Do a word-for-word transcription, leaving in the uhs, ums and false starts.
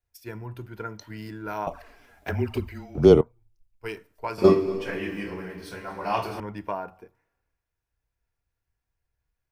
Sì, è molto più tranquilla, è molto più... Vero? Poi quasi, cioè io, io ovviamente sono innamorato e sono di parte.